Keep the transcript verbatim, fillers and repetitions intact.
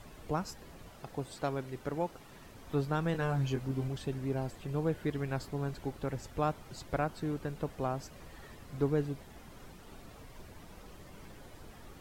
plast ako stavebný prvok. To znamená, že budú musieť vyrásť nové firmy na Slovensku, ktoré spracujú tento plast, dovezú